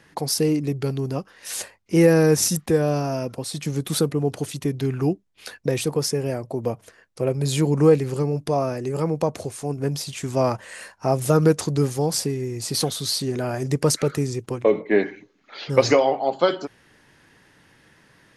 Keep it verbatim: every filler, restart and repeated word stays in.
conseille les bananas. Et euh, si t'as, bon, si tu veux tout simplement profiter de l'eau, ben, je te conseillerais un Koba. Dans la mesure où l'eau, elle est vraiment pas, elle est vraiment pas profonde, même si tu vas à vingt mètres de vent, c'est, c'est sans souci. Elle a, elle dépasse pas tes épaules. Ok. Parce Ouais. qu'en en fait,